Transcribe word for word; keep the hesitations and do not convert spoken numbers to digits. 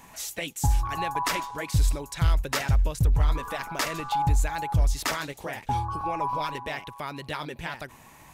States, I never take breaks, there's no time for that. I bust a rhyme, in fact, my energy designed to cause your spine to crack. Who wanna want it back to find the diamond path? I